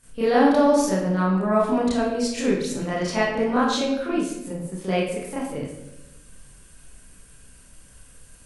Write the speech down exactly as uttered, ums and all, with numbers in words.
He learned also the number of Montoni's troops and that it had been much increased since his late successes.